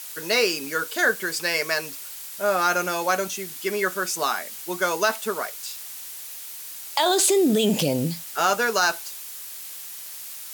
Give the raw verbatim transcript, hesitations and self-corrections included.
your name, your character's name, and, oh, I don't know, why don't you give me your first line? We'll go left to right. Ellison Lincoln. Other left.